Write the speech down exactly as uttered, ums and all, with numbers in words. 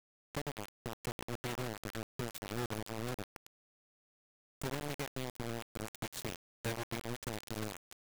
But when we get the information, we see there will be no time to lose.